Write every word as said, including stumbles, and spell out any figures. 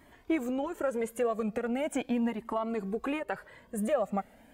и вновь разместила в интернете и на рекламных буклетах, сделав